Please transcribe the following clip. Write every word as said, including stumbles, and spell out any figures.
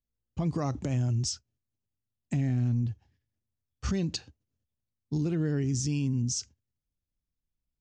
punk rock bands and print literary zines